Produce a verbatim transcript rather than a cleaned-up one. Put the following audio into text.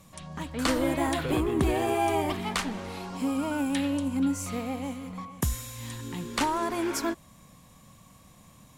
I could have been dead. Hey, and I said I got into